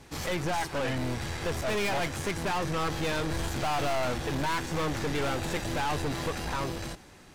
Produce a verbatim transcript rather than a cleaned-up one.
Exactly. They're spinning at like six thousand R P M. It's about uh, the maximum is going to be around six thousand foot-pounds